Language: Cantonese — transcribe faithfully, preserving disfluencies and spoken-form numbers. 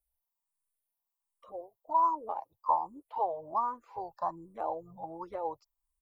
土瓜灣港台灣附近有無幼稚園？